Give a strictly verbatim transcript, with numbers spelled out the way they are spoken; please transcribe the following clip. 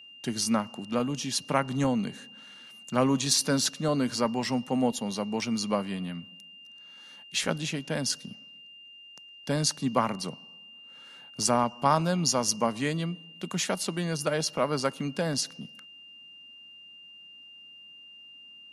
tych znaków, dla ludzi spragnionych, dla ludzi stęsknionych za Bożą pomocą, za Bożym zbawieniem. I świat dzisiaj tęskni. Tęskni bardzo. Za Panem, za zbawieniem, tylko świat sobie nie zdaje sprawy, za kim tęskni.